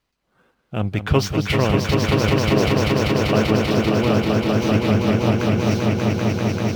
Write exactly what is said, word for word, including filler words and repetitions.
And because the tribe I went to the well.